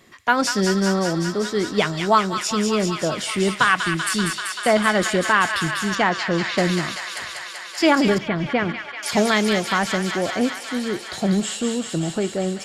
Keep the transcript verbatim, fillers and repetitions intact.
当时呢，我们都是仰望青燕的学霸笔记，在他的学霸笔记下求生啊，这样的想象从来没有发生过。哎，就是童书怎么会跟